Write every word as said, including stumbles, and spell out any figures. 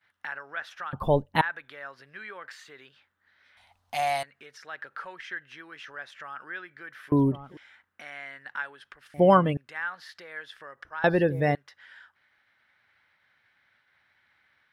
at a restaurant called Abigail's in New York City. And it's like a kosher Jewish restaurant, really good food. And I was performing downstairs for a private event